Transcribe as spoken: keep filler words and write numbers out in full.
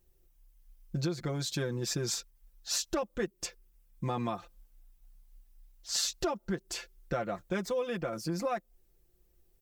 He just goes to her and he says, "Stop it, Mama. Stop it, Dada." That's all he does. He's like,